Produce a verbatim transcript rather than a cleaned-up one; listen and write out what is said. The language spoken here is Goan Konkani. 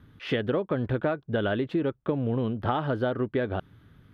शेद्रो कंठकाक दलालीची रक्कम म्हुणून धा हजार रुपया घाल